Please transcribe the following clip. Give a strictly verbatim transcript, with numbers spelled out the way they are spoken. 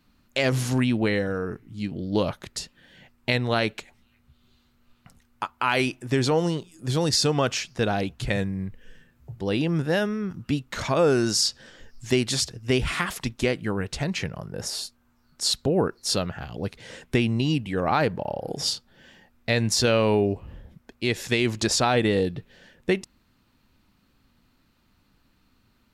everywhere you looked. And like I there's only there's only so much that I can blame them, because they just they have to get your attention on this sport somehow. Like they need your eyeballs. And so if they've decided they